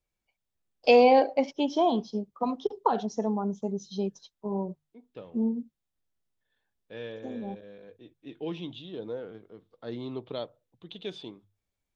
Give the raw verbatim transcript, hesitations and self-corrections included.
Eu, eu fiquei, gente, como que pode um ser humano ser desse jeito? Tipo, Então, hum, sei lá. é, e- e hoje em dia, né, aí indo pra... Por que que assim?